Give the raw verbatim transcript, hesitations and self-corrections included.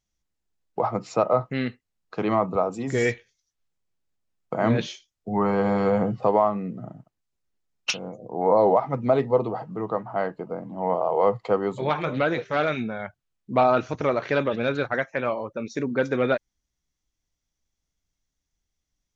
واحمد السقا، امم. كريم عبد اوكي. العزيز، فاهم. ماشي. وطبعا آه، و- واحمد مالك برضو بحب له كام حاجه كده، يعني هو اوقات كده هو بيظبط. احمد مالك فعلا آه، بقى الفتره الاخيره بقى بينزل حاجات حلوه، او تمثيله بجد بدأ